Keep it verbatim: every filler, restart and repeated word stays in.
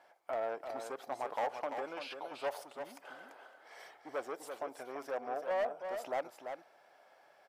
Äh, ich muss selbst nochmal drauf schauen, Janusz Krusowski, übersetzt von Theresia Mora, das Land